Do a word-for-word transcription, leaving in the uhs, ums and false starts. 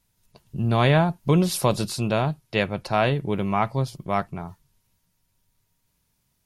Neuer Bundesvorsitzender der Partei wurde Markus Wagner.